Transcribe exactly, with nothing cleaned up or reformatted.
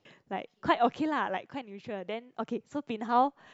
like quite okay lah like quite neutral then okay so bin hao